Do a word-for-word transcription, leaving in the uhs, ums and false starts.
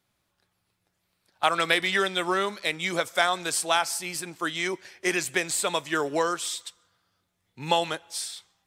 I don't know, maybe you're in the room and you have found this last season for you, it has been some of your worst moments.